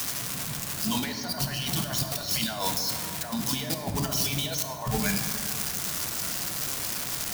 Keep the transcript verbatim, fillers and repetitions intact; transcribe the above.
Només s'han afegit unes dates finals, que amplien algunes línies del reglament.